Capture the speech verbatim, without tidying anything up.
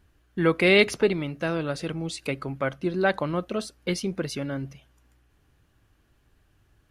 Lo que he experimentado al hacer música y compartirla con otros es impresionante.